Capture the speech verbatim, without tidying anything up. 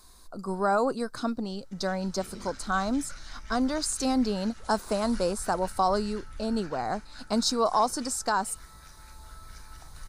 grow your company during difficult times, understanding a fan base that will follow you anywhere, and she will also discuss